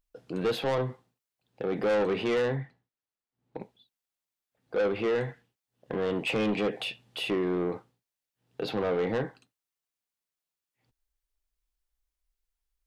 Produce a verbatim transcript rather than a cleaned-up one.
this one, then we go over here, oops, go over here, and then change it to this one over here.